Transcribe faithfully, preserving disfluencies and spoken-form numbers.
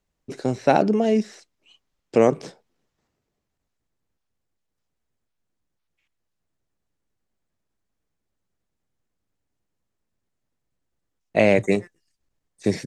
Cansado, mas pronto. É, tem, tem